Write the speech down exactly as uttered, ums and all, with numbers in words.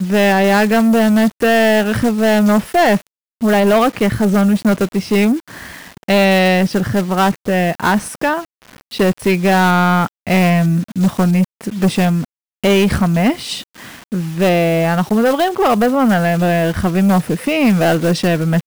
והיה גם באמת רכב מעופף, אולי לא רק חזון משנות ה-תשעים, של חברת אסקה, שהציגה מכונית בשם איי חמש, ואנחנו מדברים כבר הרבה זמן על רכבים מעופפים, ועל זה שבאמת